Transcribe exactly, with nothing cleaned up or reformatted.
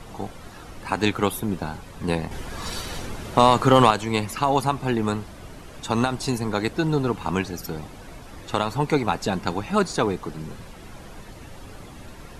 있고 다들 그렇습니다. 예. 어, 그런 와중에 사오삼팔님은 전 남친 생각에 뜬 눈으로 밤을 샜어요. 저랑 성격이 맞지 않다고 헤어지자고 했거든요.